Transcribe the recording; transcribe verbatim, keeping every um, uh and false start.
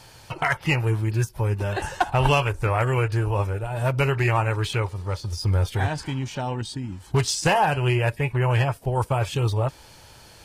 I can't believe we just played that. I love it, though. I really do love it. I, I better be on every show for the rest of the semester. Ask and you shall receive. Which, sadly, I think we only have four or five shows left.